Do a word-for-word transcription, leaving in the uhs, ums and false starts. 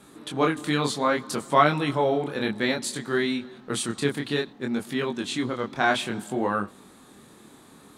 to what it feels like to finally hold an advanced degree or certificate in the field that you have a passion for.